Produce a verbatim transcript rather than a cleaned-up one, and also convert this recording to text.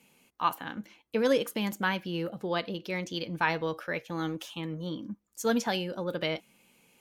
Awesome. It really expands my view of what a guaranteed and viable curriculum can mean. So let me tell you a little bit